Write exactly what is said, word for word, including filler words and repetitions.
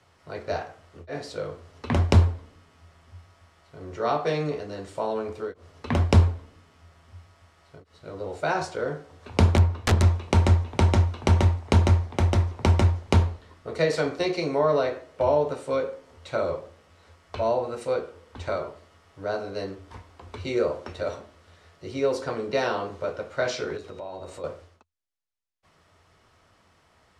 like that. Okay, so, so I'm dropping and then following through. So, so a little faster. Okay, so I'm thinking more like ball of the foot, toe. Ball of the foot, toe, rather than heel, toe. The heel's coming down, but the pressure is the ball of the foot.